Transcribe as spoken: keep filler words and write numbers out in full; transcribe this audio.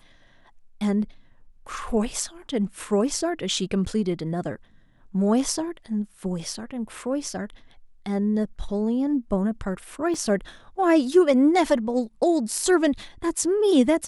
And Croissart and Froissart, as she completed another. Moissart and Voissart and Croissart and Napoleon Bonaparte Froissart. Why, you ineffable old servant, that's me, that's